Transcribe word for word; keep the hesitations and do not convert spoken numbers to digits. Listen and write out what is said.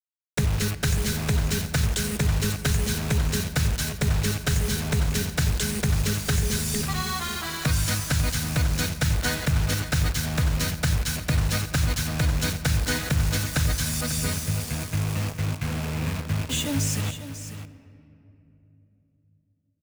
Je sais, je sais.